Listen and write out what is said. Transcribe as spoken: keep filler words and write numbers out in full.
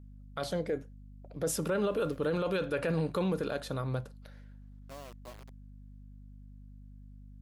عشان كده. بس ابراهيم الابيض ابراهيم الابيض ده كان من قمة الاكشن عامة. اه صح.